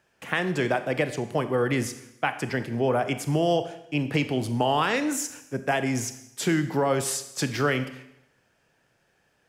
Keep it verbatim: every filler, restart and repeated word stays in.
can do that. They get it to a point where it is back to drinking water. It's more in people's minds that that is too gross to drink.